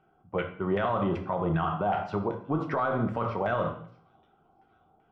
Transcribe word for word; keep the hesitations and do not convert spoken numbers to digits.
But the reality is probably not that. So what, what's driving fluctuality?